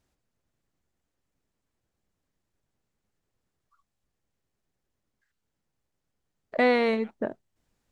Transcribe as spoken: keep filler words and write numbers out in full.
Eita.